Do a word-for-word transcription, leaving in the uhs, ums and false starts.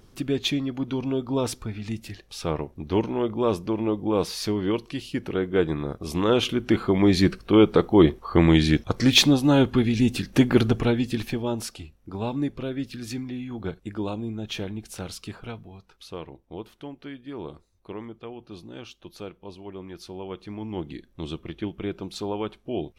тебя чей-нибудь дурной глаз, повелитель. Сару. Дурной глаз, дурной глаз, все увертки хитрая гадина. Знаешь ли ты, Хамезид, кто я такой? Хамезид. Отлично знаю, повелитель, ты городоправитель Фиванский, главный правитель земли Юга и главный начальник царских работ. Сару. Вот в том-то и дело. Кроме того, ты знаешь, что царь позволил мне целовать ему ноги, но запретил при этом целовать пол.